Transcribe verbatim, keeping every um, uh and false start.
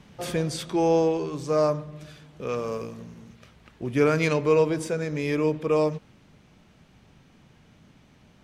Finsko za uh, udělení Nobelovy ceny míru pro